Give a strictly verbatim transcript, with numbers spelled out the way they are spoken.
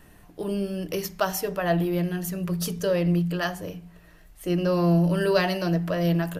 un espacio para alivianarse un poquito en mi clase, siendo un lugar en donde pueden aclarar